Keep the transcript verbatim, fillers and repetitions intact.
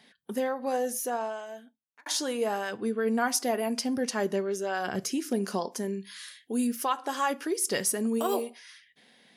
There was, uh, actually, uh, we were in Narstad and Timbertide. There was a, a tiefling cult, and we fought the High Priestess, and we... Oh.